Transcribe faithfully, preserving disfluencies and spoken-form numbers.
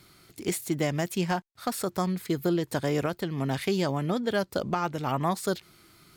استدامتها، خاصة في ظل التغيرات المناخية وندرة بعض العناصر